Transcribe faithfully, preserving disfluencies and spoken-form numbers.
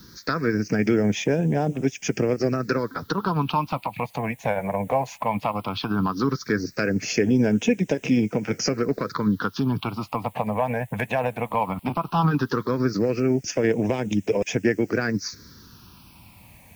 Ustawy znajdują się, miałaby być przeprowadzona droga. Droga łącząca po prostu ulicę Mrągowską, całe to osiedle mazurskie ze Starym Kisielinem, czyli taki kompleksowy układ komunikacyjny, który został zaplanowany w Wydziale Drogowym. Departament Drogowy złożył swoje uwagi do przebiegu granic